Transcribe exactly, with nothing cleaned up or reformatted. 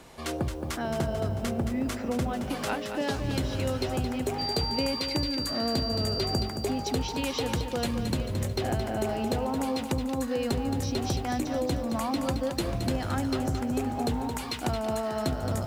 Ee, büyük romantik aşk hayatı yaşıyor Zeynep ve tüm e, geçmişte yaşadıklarının e, yalan olduğunu ve onun için işkence olduğunu anladı ve annesinin onu e,